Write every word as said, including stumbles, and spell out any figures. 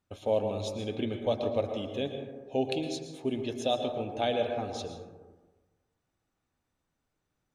Performance nelle prime quattro partite, Hawkins fu rimpiazzato con Tyler Hansen.